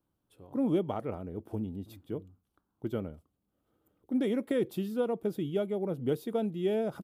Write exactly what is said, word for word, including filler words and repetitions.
그렇죠. 그럼 왜 말을 안 해요? 본인이 직접. 음. 그잖아요. 근데 이렇게 지지자들 앞에서 이야기하고 나서 몇 시간 뒤에